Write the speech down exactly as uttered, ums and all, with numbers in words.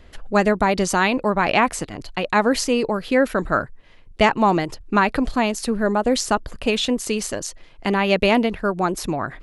Whether by design or by accident I ever see or hear from her, that moment my compliance to her mother's supplication ceases, and I abandon her once more.